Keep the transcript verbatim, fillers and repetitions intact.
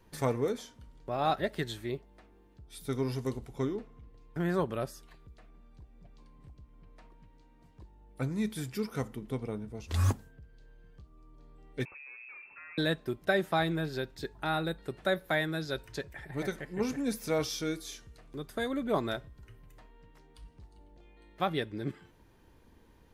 Otwarłeś? A jakie drzwi? Z tego różowego pokoju? Tam jest obraz. A nie, to jest dziurka w dół. Dobra, nieważne. Ej. Ale tutaj fajne rzeczy, ale tutaj fajne rzeczy. Wojtek, możesz mnie straszyć? No twoje ulubione. Dwa w jednym.